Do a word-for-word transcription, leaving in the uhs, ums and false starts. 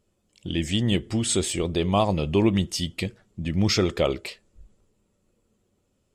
Les vignes poussent sur des marnes dolomitiques, du muschelkalk.